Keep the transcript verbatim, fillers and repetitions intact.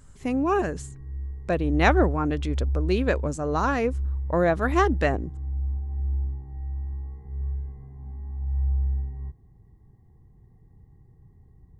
thing was. But he never wanted you to believe it was alive or ever had been.